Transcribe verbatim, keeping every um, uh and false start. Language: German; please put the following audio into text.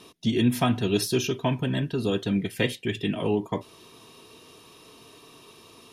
Die infanteristische Komponente sollte im Gefecht durch den Eurocopter